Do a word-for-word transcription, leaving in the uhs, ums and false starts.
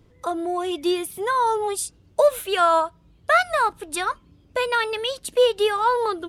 Ama o hediyesini almış. Of ya! Ben ne yapacağım? Ben anneme hiçbir hediye almadım.